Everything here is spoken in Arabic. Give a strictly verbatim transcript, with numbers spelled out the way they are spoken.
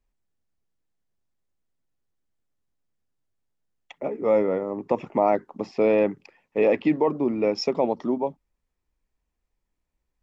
ايوه ايوه ايوه، أنا متفق معاك، بس آه، هي اكيد برضو الثقه مطلوبه.